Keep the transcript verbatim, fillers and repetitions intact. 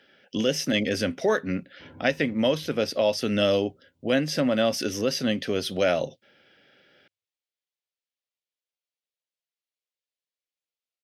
listening is important, I think most of us also know when someone else is listening to us well.